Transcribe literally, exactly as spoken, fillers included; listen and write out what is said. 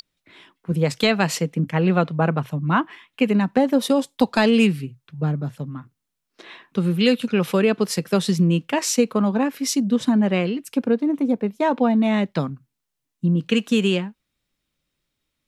που διασκεύασε την καλύβα του Μπάρμπα Θωμά και την απέδωσε ως το καλύβι του Μπάρμπα Θωμά. Το βιβλίο κυκλοφορεί από τις εκδόσεις Νίκας σε εικονογράφηση Ντούσαν Ρέλιτς και προτείνεται για παιδιά από εννέα ετών. Η μικρή κυρία